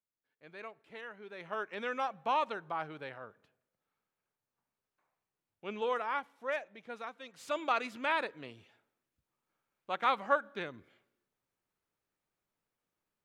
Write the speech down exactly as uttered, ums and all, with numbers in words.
And they don't care who they hurt. And they're not bothered by who they hurt. When, Lord, I fret because I think somebody's mad at me. Like I've hurt them.